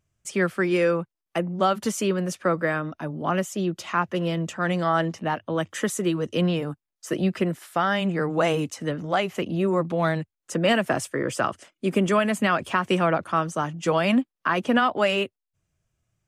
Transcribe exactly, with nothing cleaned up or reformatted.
here for you. I'd love to see you in this program. I want to see you tapping in, turning on to that electricity within you so that you can find your way to the life that you were born to manifest for yourself. You can join us now at kathy heller dot com slash join. I cannot wait.